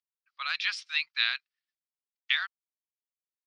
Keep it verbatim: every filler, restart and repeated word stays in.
But I just think that Aaron